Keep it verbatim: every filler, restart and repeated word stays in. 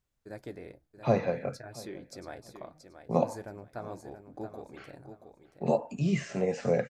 だけで、はいはいはい。チャーシューいちまいとか、うわ、うずらの卵ごこみたいな。うわ、いいっすね、それ。